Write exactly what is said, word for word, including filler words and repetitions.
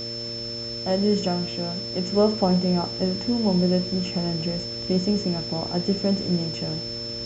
At this juncture, it's worth pointing out that the two mobility challenges facing Singapore are different in nature.